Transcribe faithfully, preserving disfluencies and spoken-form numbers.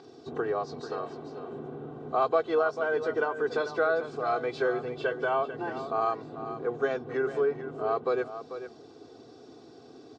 It's pretty awesome stuff. Uh, Bucky, last night I took it out for a test drive, uh, make sure everything checked out. Nice. Um, it ran beautifully, uh, but if